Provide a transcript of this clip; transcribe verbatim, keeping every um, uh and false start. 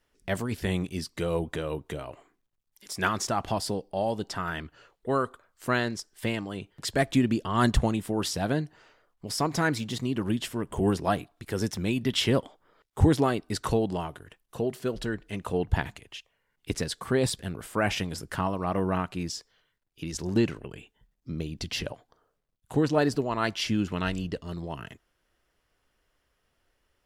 Everything is go, go, go. It's nonstop hustle all the time. Work, friends, family. Expect you to be on twenty-four seven? Well, sometimes you just need to reach for a Coors Light because it's made to chill. Coors Light is cold lagered, cold filtered, and cold packaged. It's as crisp and refreshing as the Colorado Rockies. It is literally made to chill. Coors Light is the one I choose when I need to unwind.